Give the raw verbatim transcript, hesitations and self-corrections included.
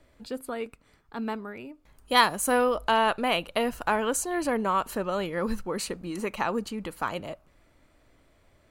just like a memory. Yeah, so uh, Meg, if our listeners are not familiar with worship music, how would you define it?